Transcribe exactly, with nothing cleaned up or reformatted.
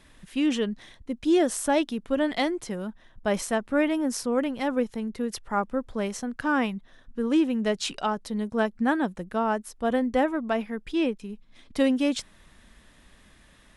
Confusion the Pia's psyche put an end to by separating and sorting everything to its proper place and kind, believing that she ought to neglect none of the gods, but endeavor by her piety to engage